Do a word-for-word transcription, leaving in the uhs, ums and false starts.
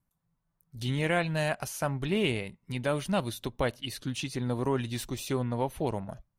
Генеральная Ассамблея не должна выступать исключительно в роли дискуссионного форума.